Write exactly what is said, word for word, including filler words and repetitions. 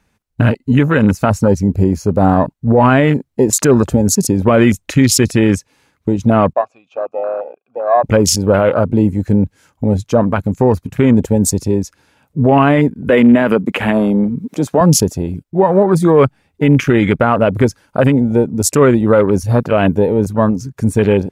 Now, you've written this fascinating piece about why it's still the twin cities, why these two cities which now abut each other, there are places where I believe you can almost jump back and forth between the twin cities, why they never became just one city. What, what was your intrigue about that? Because I think the, the story that you wrote was headlined that it was once considered